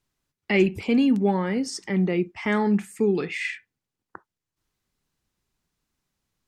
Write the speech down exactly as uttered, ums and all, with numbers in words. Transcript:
A penny wise and a pound foolish.